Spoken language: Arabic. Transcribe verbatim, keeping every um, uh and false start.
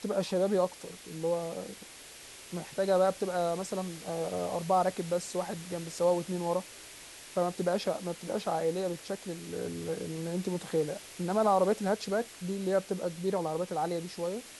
بتبقى شبابي اكتر، اللي هو محتاجه بقى بتبقى مثلا آه، اربعه راكب بس، واحد جنب السواق واتنين ورا، فما بتبقاش ما بتبقاش عائليه بالشكل ال- ال- اللي انت متخيله. انما العربيات الهاتش باك دي اللي هي بتبقى كبيره، والعربيات العاليه دي شويه